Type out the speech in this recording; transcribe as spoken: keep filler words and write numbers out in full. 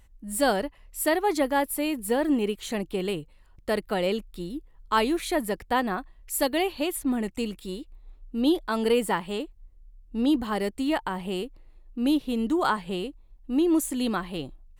जर सर्व जगाचे जर निरीक्षण केले, तर कळेल की आयुष्य जगताना सगळे हेच म्हणतील की, मी अंग्रेज आहे, मी भारतीय आहे, मी हिंदू आहे, मी मुस्लिम आहे.